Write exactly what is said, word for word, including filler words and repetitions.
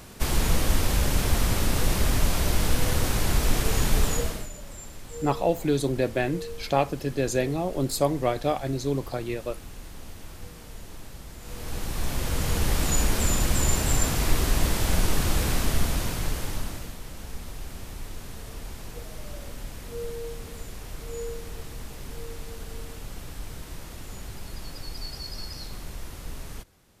Nach Auflösung der Band startete der Sänger und Songwriter eine Solokarriere.